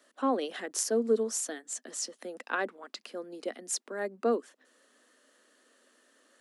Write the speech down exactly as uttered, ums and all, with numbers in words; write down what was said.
Polly had so little sense as to think I'd want to kill Nita and Sprague both.